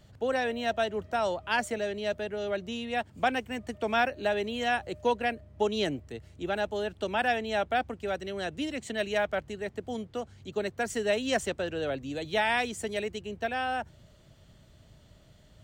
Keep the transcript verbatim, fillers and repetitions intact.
por avenida Padre Hurtado hacia la avenida Pedro de Valdivia, van a tener que tomar la avenida Cochrane Poniente y van a poder tomar avenida Prat porque va a tener una bidireccionalidad a partir de este punto y conectarse de ahí hacia Pedro de Valdivia. Ya hay señalética instalada.